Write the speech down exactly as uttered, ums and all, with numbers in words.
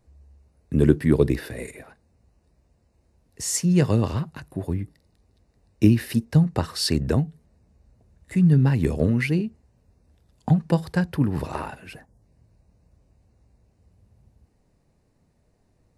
ne le purent défaire. Sire rat accourut, et fit tant par ses dents, qu'une maille rongée emporta tout l'ouvrage.